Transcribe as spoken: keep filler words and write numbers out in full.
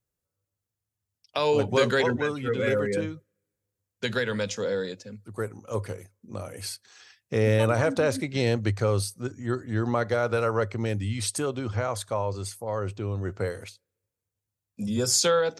Oh, like what, the greater what will you deliver area. to? The greater metro area, Tim. The greater. Okay, nice. And I have to ask again, because the, you're you're my guy that I recommend. Do you still do house calls as far as doing repairs? Yes, sir. At